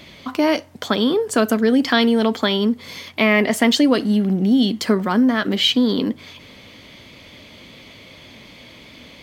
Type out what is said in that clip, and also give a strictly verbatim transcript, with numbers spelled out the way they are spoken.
Socket plane. So it's a really tiny little plane. And essentially what you need to run that machine